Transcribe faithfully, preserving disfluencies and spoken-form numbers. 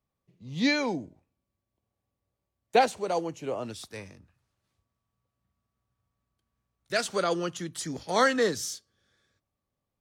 You. That's what I want you to understand. That's what I want you to harness.